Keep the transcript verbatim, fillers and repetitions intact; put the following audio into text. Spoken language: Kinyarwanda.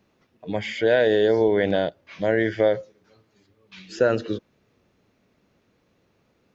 Amashusho yayo yayobowe na Mariva usanzwe uzwi.